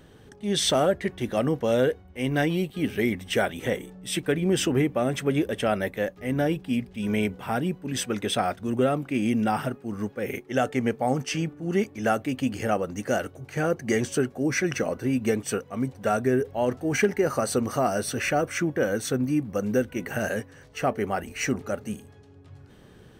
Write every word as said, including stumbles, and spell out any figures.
कि साठ ठिकानों पर एन आई ए की रेड जारी है। इसी कड़ी में सुबह पाँच बजे अचानक एन आई ए की टीमें भारी पुलिस बल के साथ गुरुग्राम के नाहरपुर रुपए इलाके में पहुंची। पूरे इलाके की घेराबंदी कर कुख्यात गैंगस्टर कौशल चौधरी, गैंगस्टर अमित डागर और कौशल के खासम खास शार्प शूटर संदीप बंदर के घर छापेमारी शुरू कर दी।